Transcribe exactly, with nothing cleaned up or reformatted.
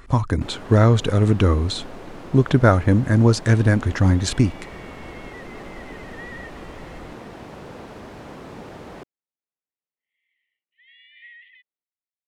Hawkins, roused out of a doze, looked about him and was evidently trying to speak.